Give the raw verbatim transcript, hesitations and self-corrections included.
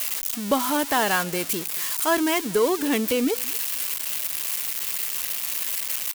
بہت آرام دہ تھی اور میں دو گھنٹے میں